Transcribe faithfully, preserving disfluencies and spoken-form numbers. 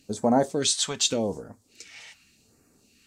was when I first switched over.